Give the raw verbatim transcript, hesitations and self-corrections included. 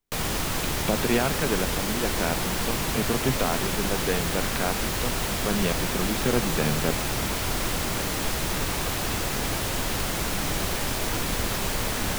Patriarca della famiglia Carrington e proprietario della Denver Carrington, compagnia petrolifera di Denver.